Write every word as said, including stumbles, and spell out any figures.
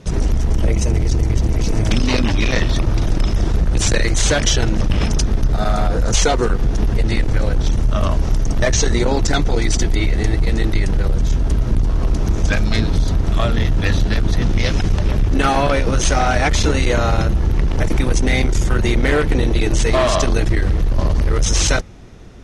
Indian village. It's a section, uh, a suburb, Indian village. Oh. Actually, the old temple used to be in, in, in Indian village. That means only residents Indian? No, it was uh, actually, uh, I think it was named for the American Indians that oh. used to live here. Oh. There was a set.